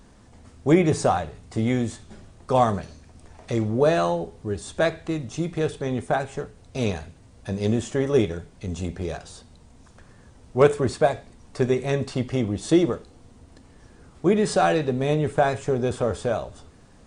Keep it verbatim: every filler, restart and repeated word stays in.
We decided to use Garmin, a well-respected G P S manufacturer and an industry leader in G P S. With respect to the N T P receiver, we decided to manufacture this ourselves.